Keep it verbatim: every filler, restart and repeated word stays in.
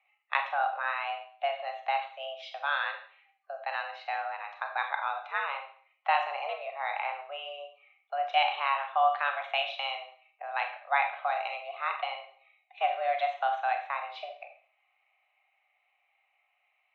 I told my business bestie, Siobhan, who's been on the show and I talk about her all the time, that I was going to interview her, and we legit had a whole conversation, it was like right before the interview happened, because we were just both so excited. She was like,